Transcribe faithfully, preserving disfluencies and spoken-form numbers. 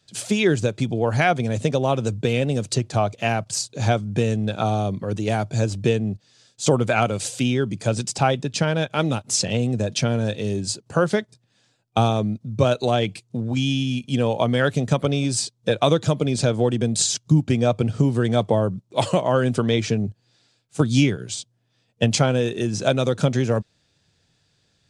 fears that people were having. And I think a lot of the banning of TikTok apps have been, um, or the app has been sort of out of fear because it's tied to China. I'm not saying that China is perfect, um, but like we, you know, American companies and other companies have already been scooping up and hoovering up our, our information for years. And China is, and other countries are